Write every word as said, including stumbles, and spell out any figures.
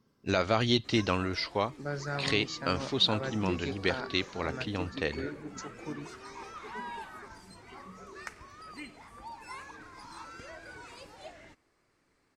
La variété dans le choix crée un faux sentiment de liberté pour la clientèle.